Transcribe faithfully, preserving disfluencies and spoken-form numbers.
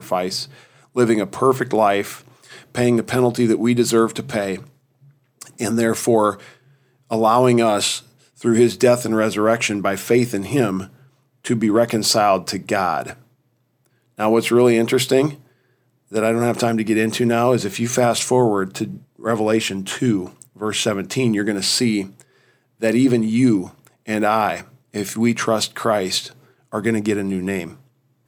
sacrifice, living a perfect life, paying the penalty that we deserve to pay, and therefore allowing us, through his death and resurrection by faith in him, to be reconciled to God. Now, what's really interesting that I don't have time to get into now is if you fast forward to Revelation two, verse seventeen, you're going to see that even you and I, if we trust Christ, are going to get a new name.